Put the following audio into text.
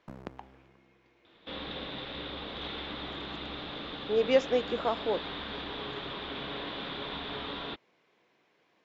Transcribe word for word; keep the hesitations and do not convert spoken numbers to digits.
Небесный тихоход.